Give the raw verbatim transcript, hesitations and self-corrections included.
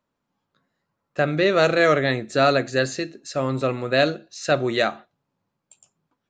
També va reorganitzar l'exèrcit segons el model savoià.